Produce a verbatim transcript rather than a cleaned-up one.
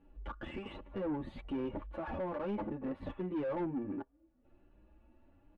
Taqcict tahuskayt d taḥuṛit d asfel iɛum.